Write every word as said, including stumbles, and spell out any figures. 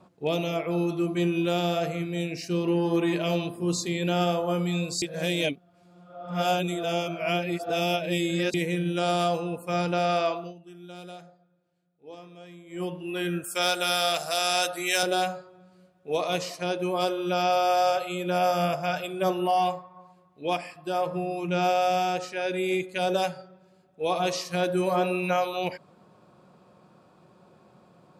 ونعوذ بالله من شرور أنفسنا ومن سيئات أعمالنا من يهده الله فلا مضل له ومن يضلل فلا هادي له وأشهد أن لا إله إلا الله وحده لا شريك له وأشهد أن محمدا